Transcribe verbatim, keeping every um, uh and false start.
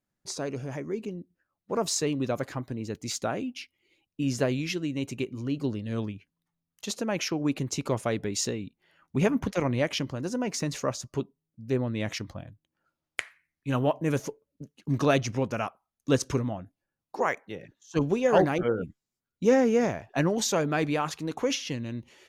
say to her, hey, Regan, what I've seen with other companies at this stage is they usually need to get legal in early just to make sure we can tick off A B C. We haven't put that on the action plan. It doesn't make sense for us to put them on the action plan. You know what? Never thought. I'm glad you brought that up. Let's put them on. Great. Yeah. So we are enabling. Yeah, yeah. And also maybe asking the question and